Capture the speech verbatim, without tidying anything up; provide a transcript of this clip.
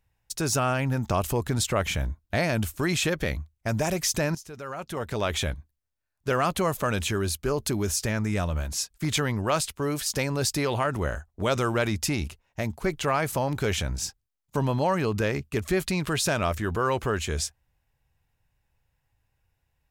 design and thoughtful construction, and free shipping, and that extends to their outdoor collection. Their outdoor furniture is built to withstand the elements, featuring rust-proof stainless steel hardware, weather-ready teak, and quick-dry foam cushions. For Memorial Day, get fifteen percent off your Burrow purchase